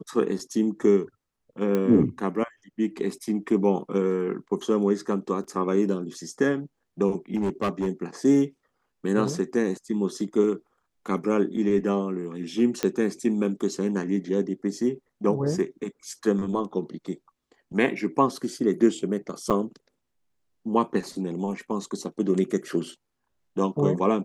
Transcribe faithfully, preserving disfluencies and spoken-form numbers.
estime que euh, mm. Cabral Libic estime que bon, euh, le professeur Moïse Kamto a travaillé dans le système, donc il n'est pas bien placé. Maintenant, mm. certains estiment aussi que Cabral, il est dans le régime. Certains estiment même que c'est un allié du R D P C. Donc, ouais. c'est extrêmement compliqué. Mais je pense que si les deux se mettent ensemble, moi, personnellement, je pense que ça peut donner quelque chose. Donc, ouais. euh, voilà